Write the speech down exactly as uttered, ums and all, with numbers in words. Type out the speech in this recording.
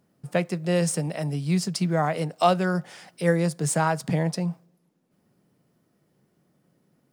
effectiveness and, and the use of T B R I in other areas besides parenting?